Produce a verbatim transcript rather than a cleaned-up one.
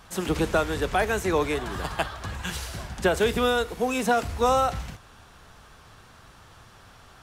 했으면 좋겠다면 이제 빨간색 어게인입니다. 자, 저희 팀은 홍이삭과